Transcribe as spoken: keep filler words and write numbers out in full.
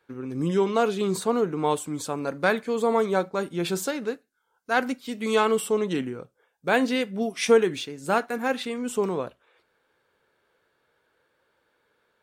Milyonlarca insan öldü, masum insanlar. Belki o zaman yakla- yaşasaydık derdik ki dünyanın sonu geliyor. Bence bu şöyle bir şey. Zaten her şeyin bir sonu var.